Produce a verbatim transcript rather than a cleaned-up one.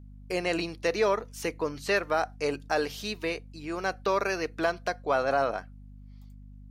En el interior se conserva el aljibe y una torre de planta cuadrada.